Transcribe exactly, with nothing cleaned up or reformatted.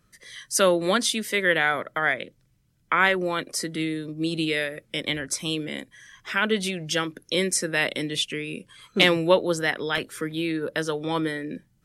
So once you figured out, all right, I want to do media and entertainment, how did you jump into that industry? Hmm. And what was that like for you as a woman